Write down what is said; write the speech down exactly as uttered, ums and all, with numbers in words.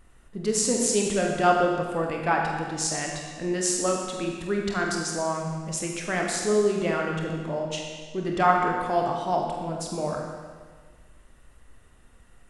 The distance seemed to have doubled before they got to the descent, and this slope to be three times as long as they tramped slowly down into the gulch, where the doctor called a halt once more.